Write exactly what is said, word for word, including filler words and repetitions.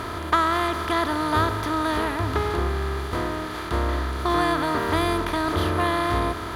I got a lot to learn.